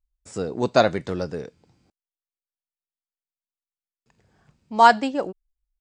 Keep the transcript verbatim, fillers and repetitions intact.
அரசு உத்தரவிட்டுள்ளது. மத்திய